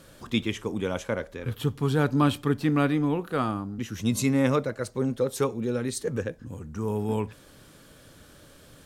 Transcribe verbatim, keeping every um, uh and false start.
Ty těžko uděláš charakter. A co pořád máš proti mladým holkám? Když už nic jiného, tak aspoň to, co udělali z tebe. No dovol.